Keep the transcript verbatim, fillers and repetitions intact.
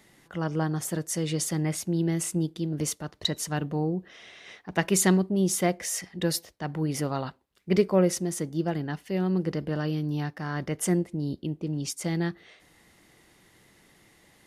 Kladla na srdce, že se nesmíme s nikým vyspat před svatbou a taky samotný sex dost tabuizovala. Kdykoliv jsme se dívali na film, kde byla jen nějaká decentní intimní scéna,